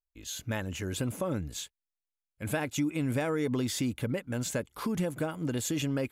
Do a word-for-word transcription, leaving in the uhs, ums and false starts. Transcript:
managers and funds. In fact, you invariably see commitments that could have gotten the decision maker